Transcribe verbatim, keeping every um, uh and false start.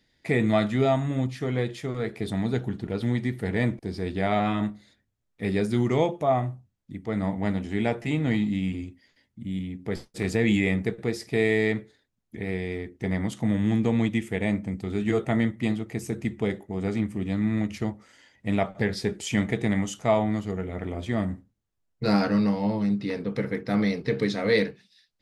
que no ayuda mucho el hecho de que somos de culturas muy diferentes. Ella, ella es de Europa y bueno, bueno, yo soy latino y, y, y, pues es evidente pues que eh, tenemos como un mundo muy diferente. Entonces yo también pienso que este tipo de cosas influyen mucho en la percepción que tenemos cada uno sobre la relación. Claro, no, entiendo perfectamente. Pues a ver.